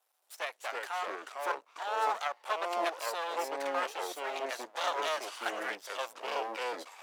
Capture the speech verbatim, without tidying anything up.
Stack dot com for all our public episodes, commercial free, as well as hundreds of well